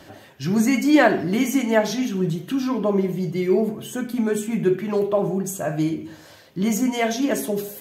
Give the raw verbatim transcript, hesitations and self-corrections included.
Je vous ai dit, hein, les énergies, je vous le dis toujours dans mes vidéos, ceux qui me suivent depuis longtemps, vous le savez, les énergies, elles sont